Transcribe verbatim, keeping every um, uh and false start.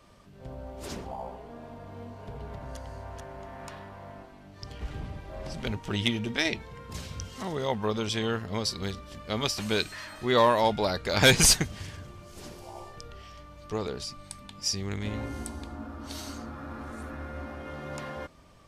It's been a pretty heated debate. Are we all brothers here? I must admit, I must admit, we are all black guys. Brothers. See what I mean?